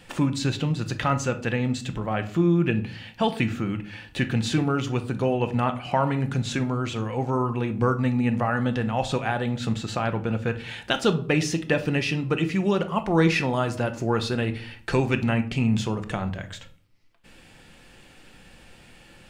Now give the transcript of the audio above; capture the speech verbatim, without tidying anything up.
food systems. It's a concept that aims to provide food and healthy food to consumers with the goal of not harming consumers or overly burdening the environment and also adding some societal benefit. That's a basic definition, but if you would, operationalize that for us in a COVID nineteen sort of context.